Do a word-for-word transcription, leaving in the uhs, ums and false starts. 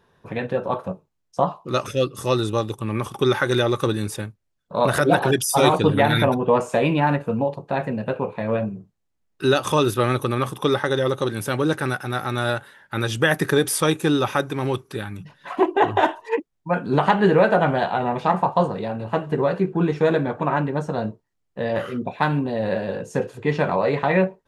الحاجات ديت اكتر، صح؟ لا خال- خالص، برضه كنا بناخد كل حاجه ليها علاقه بالانسان. احنا اه خدنا لا، كريب انا سايكل اقصد يعني يعني. كانوا متوسعين يعني في النقطه بتاعت النبات والحيوان. لا خالص بقى، كنا بناخد كل حاجه ليها علاقه بالانسان. بقول لك انا انا انا انا شبعت كريب سايكل لحد ما مت يعني. لحد دلوقتي انا ما انا مش عارف احفظها يعني. لحد دلوقتي كل شويه لما يكون عندي مثلا آه، امتحان سيرتيفيكيشن او اي حاجه،